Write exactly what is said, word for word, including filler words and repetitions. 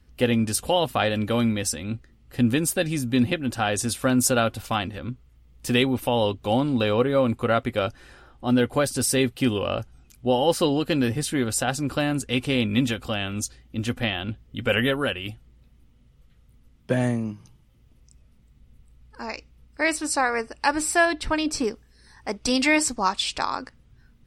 getting disqualified and going missing. Convinced that he's been hypnotized, his friends set out to find him. Today we follow Gon, Leorio, and Kurapika on their quest to save Killua, while also looking into the history of assassin clans, aka ninja clans, in Japan. You better get ready. Bang. Alright, first we'll start with episode twenty-two, A Dangerous Watchdog.